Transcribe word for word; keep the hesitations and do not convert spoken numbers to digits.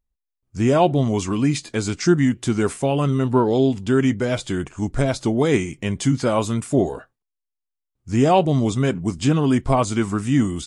The album was released as a tribute to their fallen member Old Dirty Bastard, who passed away in two thousand four. The album was met with generally positive reviews,